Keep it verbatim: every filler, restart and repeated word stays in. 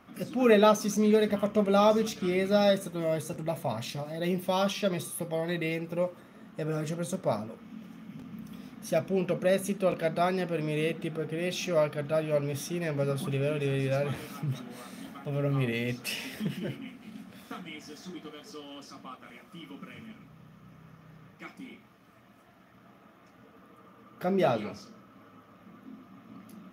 Eppure l'assist migliore che ha fatto Vlahovic, Chiesa, è stato, è stato da fascia. Era in fascia, ha messo questo pallone dentro e Vlahovic ha preso palo. Sia appunto prestito al Catania per Miretti, poi Cresci o al Catania o al Messina, in base al suo livello deve ridare. Povero Miretti. Subito verso Zapata, reattivo Bremer. Gatti. Cambiato.